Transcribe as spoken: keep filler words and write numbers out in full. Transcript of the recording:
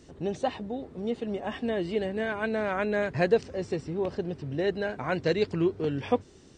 ننسحبوا مية بالمية. احنا جينا هنا عنا عنا هدف اساسي هو خدمه بلادنا عن طريق الحكم.